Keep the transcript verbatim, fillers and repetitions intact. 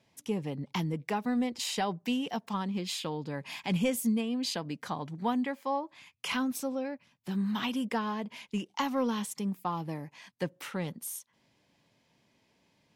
given, and the government shall be upon his shoulder, and his name shall be called Wonderful, Counselor, the Mighty God, the Everlasting Father, the Prince